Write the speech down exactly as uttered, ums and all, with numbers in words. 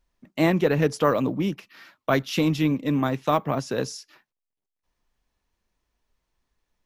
and get a head start on the week by changing in my thought process